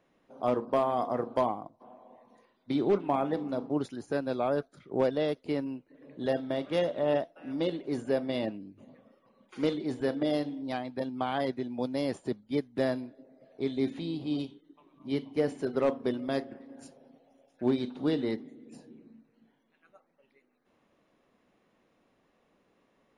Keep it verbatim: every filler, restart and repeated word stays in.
أربعة أربعة بيقول معلمنا بولس لسان العطر: ولكن لما جاء ملء الزمان. ملء الزمان يعني ده الميعاد المناسب جدا اللي فيه يتجسد رب المجد ويتولد.